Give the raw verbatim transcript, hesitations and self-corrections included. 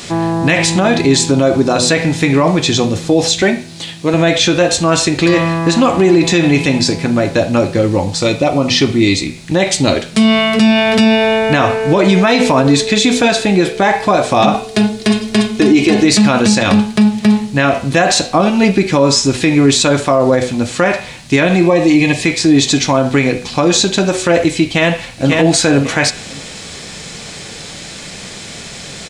Next note is the note with our second finger on, which is on the fourth string. We want to make sure that's nice and clear. There's not really too many things that can make that note go wrong, so that one should be easy. Next note. Now, what you may find is, because your first finger's back quite far, that you get this kind of sound. Now, that's only because the finger is so far away from the fret. The only way that you're going to fix it is to try and bring it closer to the fret if you can, and can. also to press